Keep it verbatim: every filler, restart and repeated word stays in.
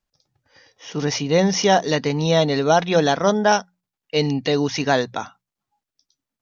Su residencia la tenía en el barrio La Ronda, en Tegucigalpa.